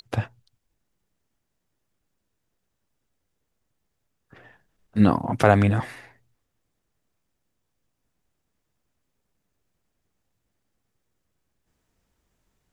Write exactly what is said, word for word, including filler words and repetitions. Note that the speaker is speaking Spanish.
No, para mí no.